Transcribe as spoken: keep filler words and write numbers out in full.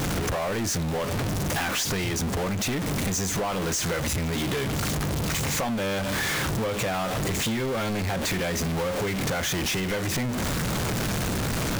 priorities and what actually is important to you is just write a list of everything that you do. From there, work out if you only had two days in the work week to actually achieve everything,